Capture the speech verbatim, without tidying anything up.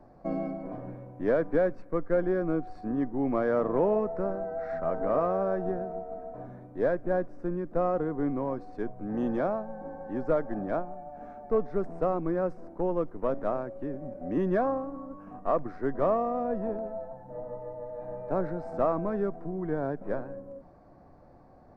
И опять по колено в снегу моя рота шагает, и опять санитары выносят меня из огня. Тот же самый осколок в атаке меня обжигает. Та же самая пуля опять